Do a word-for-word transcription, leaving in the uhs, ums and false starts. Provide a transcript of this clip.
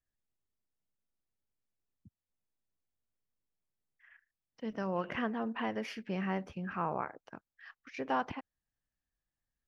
对的，我看他们拍的视频还挺好玩儿的，不知道泰